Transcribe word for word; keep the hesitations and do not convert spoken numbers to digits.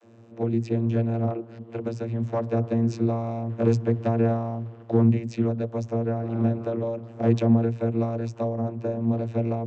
Poliție în general, trebuie să fim foarte atenți la respectarea condițiilor de păstrare a alimentelor. Aici mă refer la restaurante, mă refer la